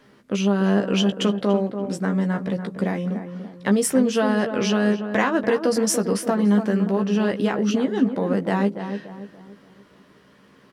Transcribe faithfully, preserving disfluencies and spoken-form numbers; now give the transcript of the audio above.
že, že čo to znamená pre tú krajinu. A myslím, že, že práve preto sme sa dostali na ten bod, že ja už neviem povedať,